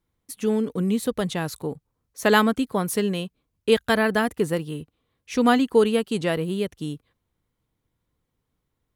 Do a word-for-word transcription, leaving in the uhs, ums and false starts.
جون انیس سو پنچاس کو سلامتی کونسل نے ایک قرارداد کے ذریعے شمالی کوریا کی جارحیت کی